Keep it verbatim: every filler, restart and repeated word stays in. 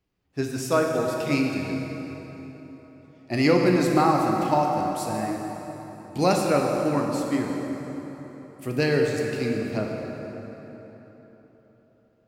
His disciples came to him, and he opened his mouth and taught them, saying, "Blessed are the poor in spirit, for theirs is the kingdom of heaven.